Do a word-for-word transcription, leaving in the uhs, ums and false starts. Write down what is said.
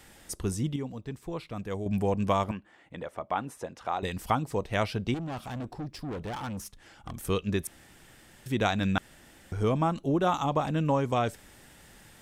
das Präsidium und den Vorstand erhoben worden waren. In der Verbandszentrale in Frankfurt herrsche demnach eine Kultur der Angst. Am vierten Dezember wieder eine Hörmann oder aber eine Neuwahl